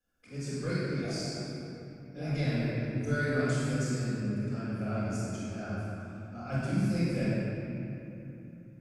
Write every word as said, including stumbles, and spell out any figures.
It's a great piece. And again, it very much fits in with the kind of values that you have. Uh, I do think that